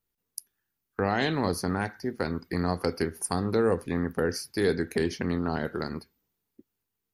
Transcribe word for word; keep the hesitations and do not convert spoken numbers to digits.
Ryan was an active and innovative funder of university education in Ireland.